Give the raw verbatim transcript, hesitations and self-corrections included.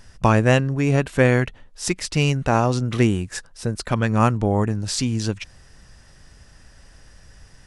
By then we had fared sixteen thousand leagues since coming on board in the seas of